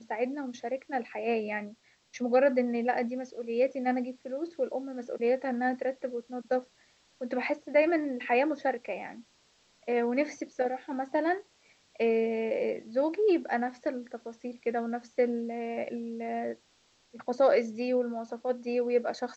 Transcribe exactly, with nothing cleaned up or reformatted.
بتساعدنا ومشاركنا الحياة يعني. مش مجرد ان لا دي مسؤولياتي ان انا اجيب فلوس والام مسؤوليتها انها ترتب وتنظف. كنت بحس دايما ان الحياة مشاركة يعني. آه، ونفسي بصراحة مثلا آه، زوجي يبقى نفس التفاصيل كده ونفس ال- ال- الخصائص دي والمواصفات دي، ويبقى شخص